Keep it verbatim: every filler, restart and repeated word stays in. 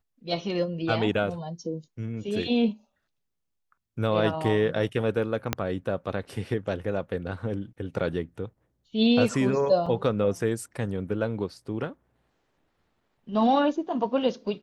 Viaje de un a día, no mirar. manches. Mm, sí. Sí, No, hay que, pero hay que meter la campadita para que valga la pena el, el trayecto. sí, ¿Has ido o justo. conoces Cañón de la Angostura? No, ese tampoco lo escucho.